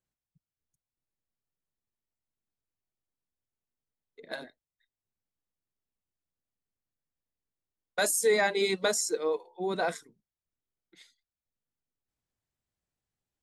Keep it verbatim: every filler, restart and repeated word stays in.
بس يعني بس هو ده اخره.